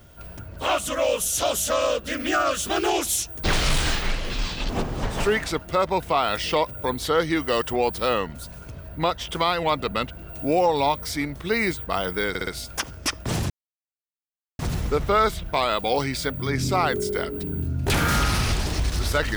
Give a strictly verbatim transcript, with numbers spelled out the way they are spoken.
Streaks of purple fire shot from Sir Hugo towards Holmes. Much to my wonderment, Warlock seemed pleased by this. The first fireball he simply sidestepped. The second